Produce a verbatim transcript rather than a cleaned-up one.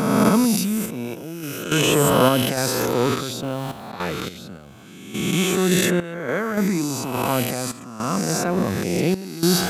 Broadcast personnel. Every podcast. Yes, I will.